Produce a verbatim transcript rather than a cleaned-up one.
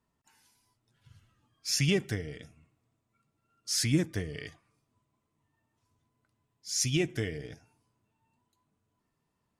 Siete, siete, siete.